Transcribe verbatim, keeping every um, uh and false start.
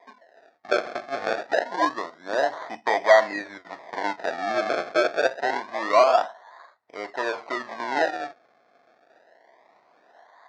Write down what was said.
Tudo, né? Se pegar a mesa de frente ali, né? Eu coloquei dinheiro.